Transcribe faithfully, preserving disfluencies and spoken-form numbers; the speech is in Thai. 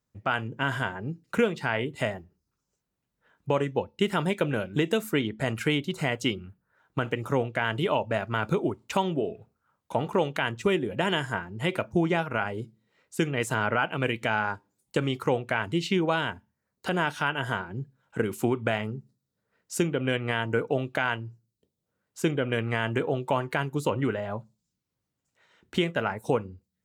ปันอาหารเครื่องใช้แทนบริบทที่ทำให้กำเนิด Litter Free Pantry ที่แท้จริงมันเป็นโครงการที่ออกแบบมาเพื่ออุดช่องโหว่ของโครงการช่วยเหลือด้านอาหารให้กับผู้ยากไร้ซึ่งในสหรัฐอเมริกาจะมีโครงการที่ชื่อว่าธนาคารอาหารหรือ Food Bank ซึ่งดำเนินงานโดยองค์การซึ่งดำเนินงานโดยองค์กรการกุศลอยู่แล้วเพียงแต่หลายคน